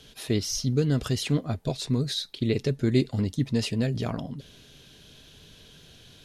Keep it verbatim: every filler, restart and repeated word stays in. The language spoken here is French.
fait si bonne impression à Portsmouth qu'il est appelé en équipe nationale d'Irlande.